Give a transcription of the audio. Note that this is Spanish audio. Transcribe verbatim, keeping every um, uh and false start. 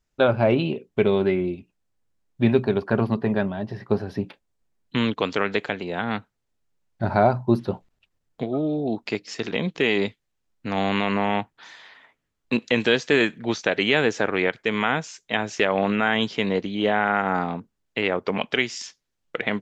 Trabaja ahí, pero de viendo que los carros no tengan manchas y cosas así. Mm, control de calidad. Ajá, justo. Uh, qué excelente. No, no, no. En- Entonces, ¿te gustaría desarrollarte más hacia una ingeniería eh, automotriz, por ejemplo?